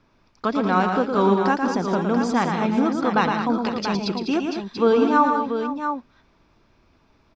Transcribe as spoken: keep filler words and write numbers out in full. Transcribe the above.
Có thể nói cơ cấu các sản phẩm nông sản hai nước cơ bản không cạnh tranh trực tiếp với nhau.